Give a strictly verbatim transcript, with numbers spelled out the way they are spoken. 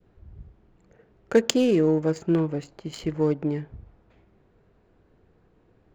какие у вас новости сегодня